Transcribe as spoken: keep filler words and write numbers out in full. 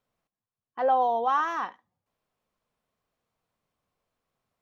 ฮัลโหลว่า